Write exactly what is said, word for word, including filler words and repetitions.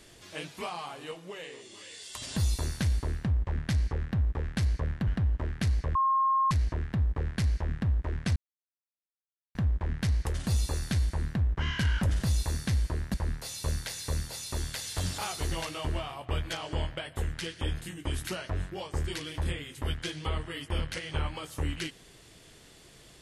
and fly away. I've been gone a while, but now I'm back to get into this track. While still engaged within my rage, the pain I must relieve.